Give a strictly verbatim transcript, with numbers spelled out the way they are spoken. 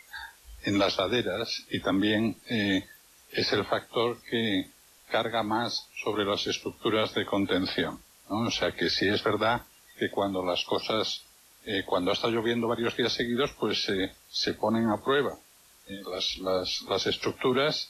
en las laderas y también eh, es el factor que carga más sobre las estructuras de contención, ¿no? O sea que sí es verdad que cuando las cosas, eh, cuando está lloviendo varios días seguidos, pues eh, se ponen a prueba eh, las, las, las estructuras